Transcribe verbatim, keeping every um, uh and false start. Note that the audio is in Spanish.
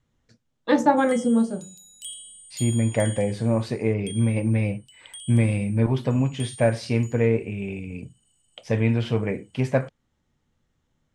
Está buenísimo eso. Sí, me encanta eso, no sé, eh, me, me, me, me gusta mucho estar siempre eh, sabiendo sobre qué está